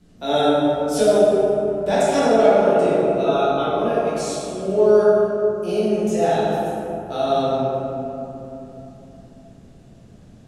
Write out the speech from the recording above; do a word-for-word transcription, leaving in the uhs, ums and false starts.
Um, so that's kind of what I want to do. Uh, I want to explore in depth um,